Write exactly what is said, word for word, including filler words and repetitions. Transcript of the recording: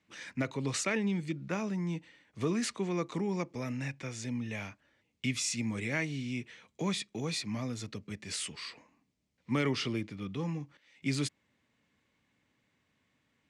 На колосальнім віддаленні вилискувала кругла планета Земля, і всі моря її ось-ось мали затопити сушу. Ми рушили йти додому і зустріли